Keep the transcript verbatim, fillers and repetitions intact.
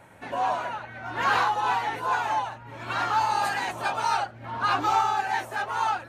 Amor es amor, amor es amor, amor es amor.